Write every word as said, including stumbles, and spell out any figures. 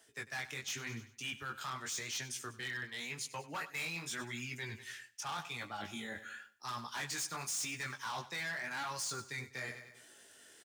that that gets you in deeper conversations for bigger names. But what names are we even talking about here? Um, I just don't see them out there. And I also think that